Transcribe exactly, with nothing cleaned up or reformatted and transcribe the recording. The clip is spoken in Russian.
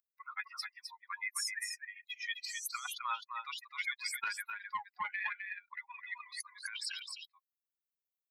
проходить в полиции. Чуть-чуть страшно, то, что люди стали более угрюмыми, грустными, кажется, что